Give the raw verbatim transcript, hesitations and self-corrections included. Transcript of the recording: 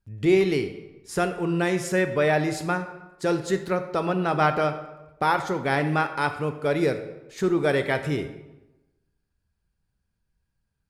डेले सन् उन्नाइस सय बयालिसमा चलचित्र तमन्नाबाट पार्श्व गायनमा आफ्नो करियर सुरु गरेका थिए।